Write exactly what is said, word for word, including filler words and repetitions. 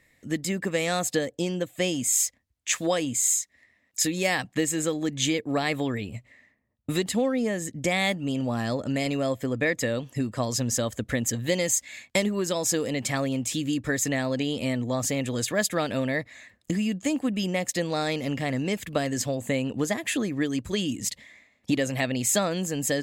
the Duke of Aosta in the face twice. So yeah, this is a legit rivalry. Vittoria's dad, meanwhile, Emanuele Filiberto, who calls himself the Prince of Venice, and who is also an Italian T V personality and Los Angeles restaurant owner, who you'd think would be next in line and kind of miffed by this whole thing, was actually really pleased. He doesn't have any sons and says